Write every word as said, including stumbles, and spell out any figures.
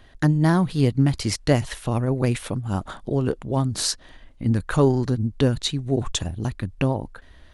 and now he had met his death far away from her, all at once, in the cold and dirty water, like a dog.